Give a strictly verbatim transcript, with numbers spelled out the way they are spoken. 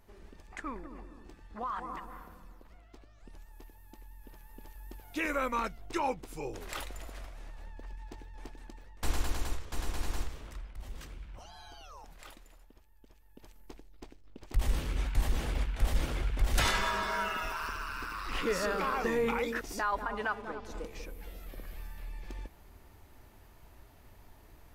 two, one. Give him a gobful! Here, now find an upgrade station.